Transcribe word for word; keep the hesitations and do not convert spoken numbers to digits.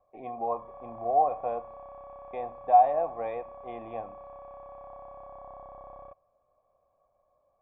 involved in war efforts against dire wraith aliens.